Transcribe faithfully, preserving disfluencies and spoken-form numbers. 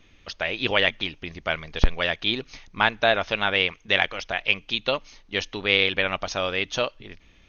costa, ¿eh? Y Guayaquil principalmente. O sea, en Guayaquil, Manta, la zona de, de la costa. En Quito, yo estuve el verano pasado, de hecho,